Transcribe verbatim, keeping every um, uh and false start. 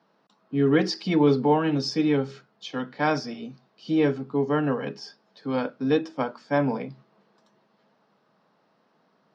Uritsky was born in the city of Cherkasy, Kiev Governorate, to a Litvak family.